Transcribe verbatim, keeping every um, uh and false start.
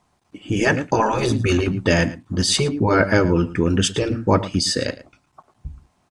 He had always believed that the sheep were able to understand what he said.